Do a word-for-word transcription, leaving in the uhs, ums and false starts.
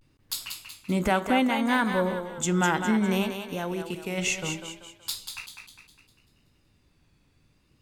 Nitakwenda ng'ambo Jumanne ya wiki kesho.